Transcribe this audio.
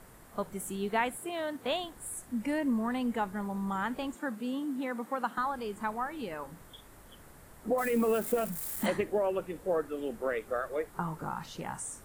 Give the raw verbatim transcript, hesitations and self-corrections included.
Hope to see you guys soon. Thanks. Good morning, Governor Lamont. Thanks for being here before the holidays. How are you? Morning, Melissa. I think we're all looking forward to a little break, aren't we? Oh, gosh, yes.